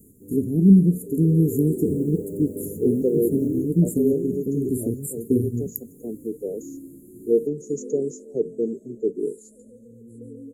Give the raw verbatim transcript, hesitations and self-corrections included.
Wir haben Richtlinie sollte ein Mitgliedsstaat vermeiden sein, umgesetzt werden. Rating systems have been introduced.